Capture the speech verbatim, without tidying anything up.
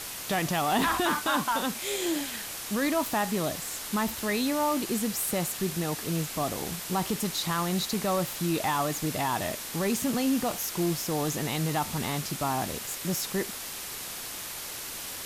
Don't tell her. Rude or fabulous? My three-year-old is obsessed with milk in his bottle, like it's a challenge to go a few hours without it. Recently he got school sores and ended up on antibiotics. The script